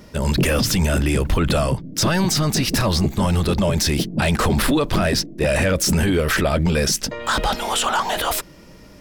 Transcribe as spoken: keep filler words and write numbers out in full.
und Gerstinger Leopoldau. zweiundzwanzigtausendneunhundertneunzig. Ein Komfortpreis, der Herzen höher schlagen lässt. Aber nur solange der